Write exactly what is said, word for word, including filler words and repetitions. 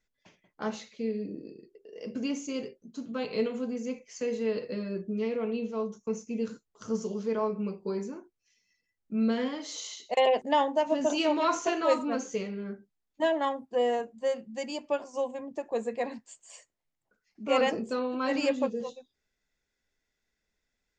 Acho que podia ser, tudo bem, eu não vou dizer que seja uh, dinheiro ao nível de conseguir resolver alguma coisa, mas uh, não, dava fazia moça em alguma cena. Não, não, uh, de, daria para resolver muita coisa, garanto-te. Garanto, então, mais daria para resolver.